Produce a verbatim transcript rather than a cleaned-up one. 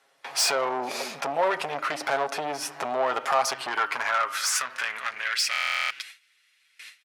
So the more we can increase penalties, the more the prosecutor can have something on their side.